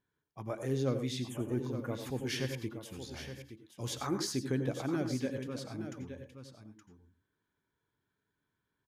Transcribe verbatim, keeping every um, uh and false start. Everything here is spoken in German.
Aber Elsa wies sie zurück und gab vor, beschäftigt zu sein. Aus Angst, sie könnte Anna wieder etwas antun.